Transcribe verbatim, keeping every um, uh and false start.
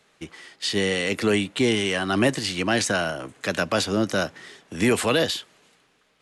σε εκλογική αναμέτρηση και μάλιστα κατά πάσα πιθανότητα δύο φορές.